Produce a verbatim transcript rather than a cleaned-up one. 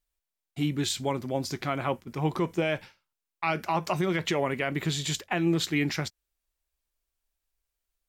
he was one of the ones that kind of helped with the hookup there. I, I, I think I'll get Joe on again because he's just endlessly interesting.